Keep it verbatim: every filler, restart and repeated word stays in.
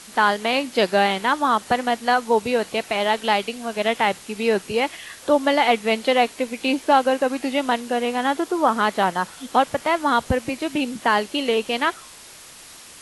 नैनीताल में एक जगह है ना, वहाँ पर मतलब वो भी होती है, पैराग्लाइडिंग वगैरह टाइप की भी होती है। तो मतलब एडवेंचर एक्टिविटीज़ का अगर कभी तुझे मन करेगा ना तो तू वहाँ जाना। और पता है वहाँ पर भी जो भीमताल की लेक है ना,